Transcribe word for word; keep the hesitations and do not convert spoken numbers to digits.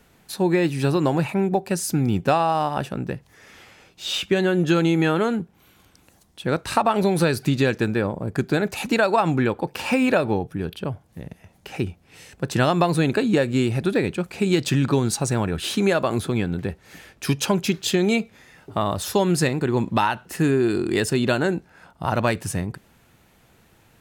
소개해 주셔서 너무 행복했습니다 하셨는데 십여 년 전이면은 제가 타 방송사에서 디제이 할 때인데요. 그때는 테디라고 안 불렸고 K라고 불렸죠. 예, K. 뭐 지나간 방송이니까 이야기해도 되겠죠. K의 즐거운 사생활이요. 심야 방송이었는데 주 청취층이 어, 수험생 그리고 마트에서 일하는 아르바이트생